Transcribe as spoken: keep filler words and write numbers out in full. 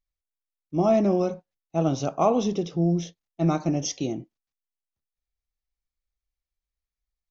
Mei-inoar hellen se alles út it hûs en makken it skjin.